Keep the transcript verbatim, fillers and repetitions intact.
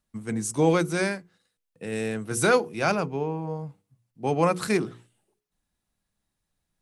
ונסגור את זה, וזהו, יאללה, בוא, בוא, בוא נתחיל.